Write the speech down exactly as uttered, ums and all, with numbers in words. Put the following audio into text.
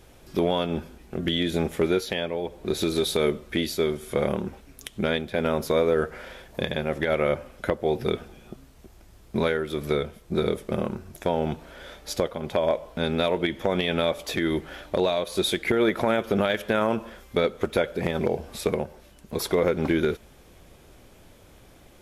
the one I'll be using for this handle. This is just a piece of um, nine ten ounce leather, and I've got a couple of the layers of the, the um, foam stuck on top, and that'll be plenty enough to allow us to securely clamp the knife down but protect the handle. So let's go ahead and do this.